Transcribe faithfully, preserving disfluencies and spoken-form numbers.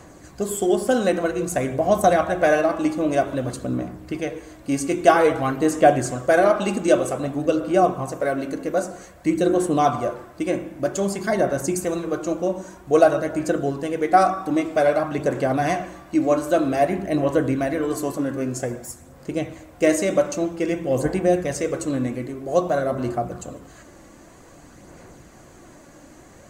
तो social networking site, बहुत सारे आपने पैराग्राफ लिखे होंगे अपने बचपन में, ठीक है, कि इसके क्या एडवांटेज क्या डिसएडवांटेज, पैराग्राफ लिख दिया बस, आपने गूगल किया और वहाँ से पैराग्राफ लिख करके बस टीचर को सुना दिया, ठीक है। बच्चों को सिखाया जाता है, सिक्स सेवन में बच्चों को बोला जाता है, टीचर बोलते हैं कि बेटा तुम्हें एक पैराग्राफ लिख करके आना है कि what is the merit and what is the demerit of the social networking sites, ठीक है, कैसे बच्चों के लिए पॉजिटिव है, कैसे बच्चों ने नेगेटिव, बहुत पैराग्राफ लिखा बच्चों ने।